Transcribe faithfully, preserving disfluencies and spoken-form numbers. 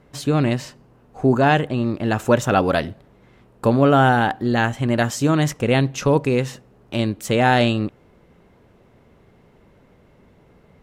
jugar en, en la fuerza laboral. Cómo la, las generaciones crean choques, en, sea en